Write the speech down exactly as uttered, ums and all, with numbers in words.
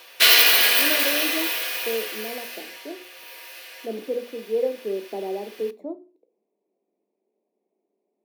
Una de ellas fue la lactancia. Las mujeres creyeron que para dar pecho